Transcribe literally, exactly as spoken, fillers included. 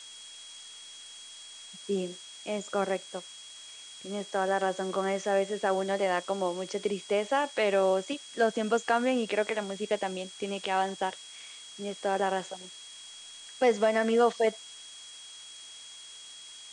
Sí, es correcto. Tienes toda la razón con eso. A veces a uno le da como mucha tristeza, pero sí, los tiempos cambian y creo que la música también tiene que avanzar. Tienes toda la razón. Pues bueno, amigo, fue